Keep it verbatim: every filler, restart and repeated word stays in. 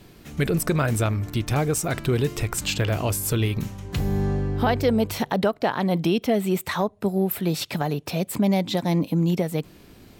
mit uns gemeinsam die tagesaktuelle Textstelle auszulegen. Heute mit Doktor Anne Deter. Sie ist hauptberuflich Qualitätsmanagerin im Niedersächsischen